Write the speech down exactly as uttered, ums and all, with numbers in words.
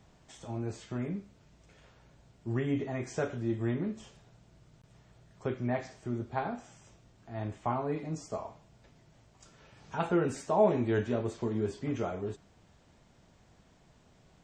just on this screen. Read and accept the agreement. Click Next through the path, and finally install. After installing your Diablo Sport U S B drivers,